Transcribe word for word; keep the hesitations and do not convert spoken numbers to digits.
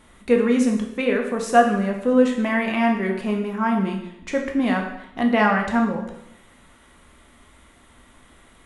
Good reason to fear, for suddenly a foolish Merry Andrew came behind me, tripped me up, and down I tumbled.